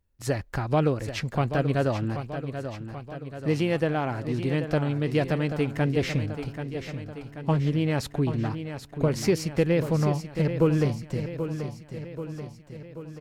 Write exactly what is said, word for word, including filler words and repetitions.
Zecca, valore cinquantamila dollari. Le linee della radio diventano immediatamente incandescenti. Ogni linea squilla. Qualsiasi telefono è bollente.